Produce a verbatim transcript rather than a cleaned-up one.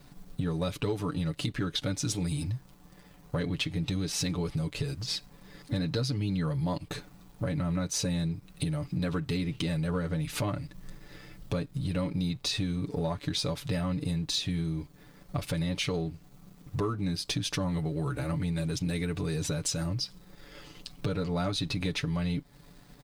your leftover, you know, keep your expenses lean, right? What you can do is single with no kids. And it doesn't mean you're a monk, right? Now, I'm not saying, you know, never date again, never have any fun. But you don't need to lock yourself down into a financial burden is too strong of a word. I don't mean that as negatively as that sounds. But it allows you to get your money